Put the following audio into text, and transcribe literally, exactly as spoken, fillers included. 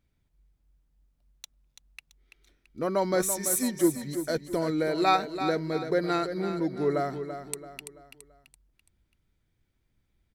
Nɔnɔme sisi dzogoe etɔ̃ le la le megbe na nu nogo la.